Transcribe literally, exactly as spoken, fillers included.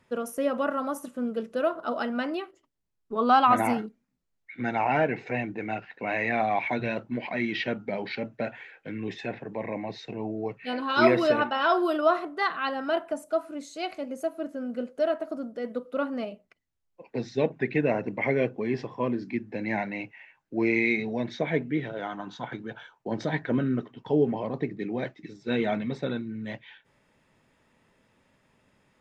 دراسية بره مصر في انجلترا او المانيا. والله ما انا العظيم. ما انا عارف، فاهم دماغك، ما هي حاجه طموح اي شاب او شابه انه يسافر بره مصر و... يعني هأول ويسعى. هبقى اول واحدة على مركز كفر الشيخ اللي سافرت انجلترا تاخد الد- الدكتوراه هناك. بالظبط كده، هتبقى حاجه كويسه خالص جدا يعني. و... وانصحك بيها، يعني انصحك بيها، وانصحك كمان انك تقوي مهاراتك دلوقتي ازاي، يعني مثلا